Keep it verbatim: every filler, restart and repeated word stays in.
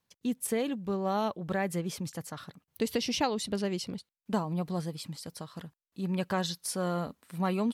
И цель была убрать зависимость от сахара. То есть ты ощущала у себя зависимость? Да, у меня была зависимость от сахара. И мне кажется, в моем